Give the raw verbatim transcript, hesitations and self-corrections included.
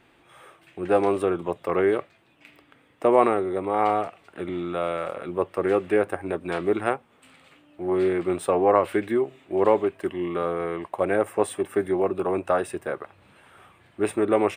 وده منظر البطارية. طبعا يا جماعة البطاريات ديت احنا بنعملها وبنصورها فيديو، ورابط القناة في وصف الفيديو برضو لو انت عايز تتابع. بسم الله ما شاء الله.